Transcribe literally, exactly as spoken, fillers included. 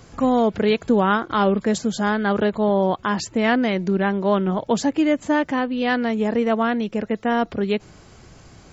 proiektua aurkeztu zen aurreko astean Durangon. Osakidetzak abian jarri dauan ikerketa proiektu